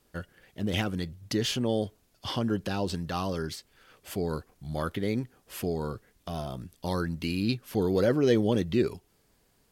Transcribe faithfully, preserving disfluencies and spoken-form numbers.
and they have an additional one hundred thousand dollars for marketing, for um, R and D, for whatever they want to do.